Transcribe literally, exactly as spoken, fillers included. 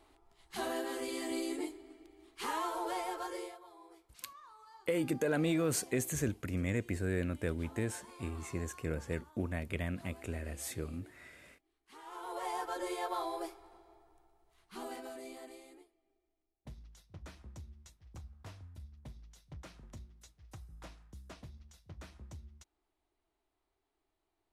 Hey, ¿qué tal amigos? Este es el primer episodio de No Te Agüites y sí les quiero hacer una gran aclaración.